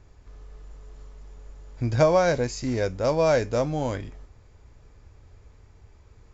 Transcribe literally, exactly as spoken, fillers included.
давай россия давай домой